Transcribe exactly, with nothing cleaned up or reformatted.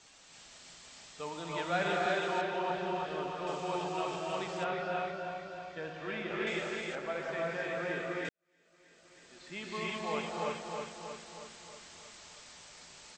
So we're going to get right into that portion number twenty-seven. Tezria. Everybody say Tezria. It's Hebrew for